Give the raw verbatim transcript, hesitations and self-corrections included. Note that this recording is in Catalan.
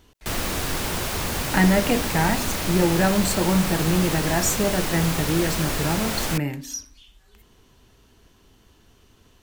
En aquest cas, hi haurà un segon termini de gràcia de trenta dies naturals més.